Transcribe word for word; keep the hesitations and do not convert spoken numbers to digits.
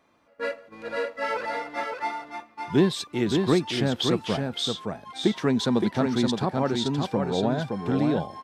This is this Great, is Chefs, Great of Chefs of France, featuring some of the featuring country's some top, top artisans, top from Rouen to Lyon.